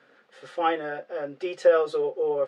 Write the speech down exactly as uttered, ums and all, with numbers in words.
for finer um, details or, or